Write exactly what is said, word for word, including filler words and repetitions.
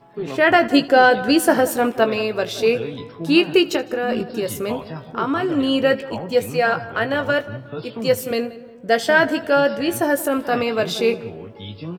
षडधिक-द्विसहस्रं तमे वर्षे कीर्तिचक्र इत्यस्मिन् अमल् नीरद् इत्यस्य अनवर् इत्यस्मिन् दशाधिक-द्विसहस्रं तमे वर्षे